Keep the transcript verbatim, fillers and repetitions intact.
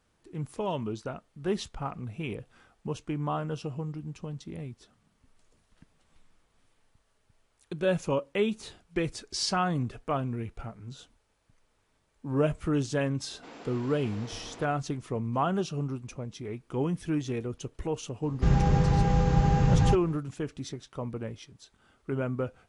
inform us that this pattern here must be minus one hundred twenty-eight. Therefore, eight bit signed binary patterns represent the range starting from minus one hundred twenty-eight going through zero to plus one hundred twenty-six. That's two hundred fifty-six combinations. Remember,